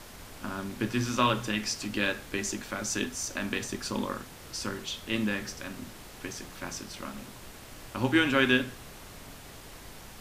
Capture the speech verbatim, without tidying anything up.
Um, but this is all it takes to get basic facets and basic Solr search indexed and basic facets running. I hope you enjoyed it.